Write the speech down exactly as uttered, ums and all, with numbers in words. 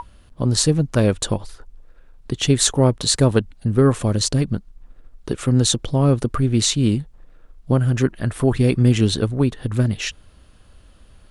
On the seventh day of Toth, the chief scribe discovered and verified a statement that from the supply of the previous year, one hundred forty-eight measures of wheat had vanished.